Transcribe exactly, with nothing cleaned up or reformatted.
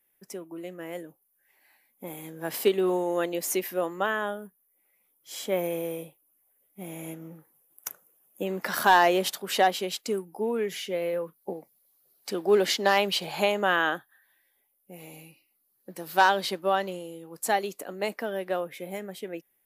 התרגולים האלו. ואפילו אני אוסיף ואומר שאם ככה יש תחושה שיש תרגול ש... או תרגול או שניים שהם הדבר שבו אני רוצה להתעמק כרגע, או שהם מה